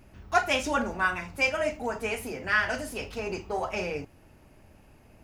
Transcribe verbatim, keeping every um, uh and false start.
ก็เจ๊ชวนหนูมาไงเจ๊ก็เลยกลัวเจ๊เสียหน้าแล้วจะเสียเครดิตตัวเอง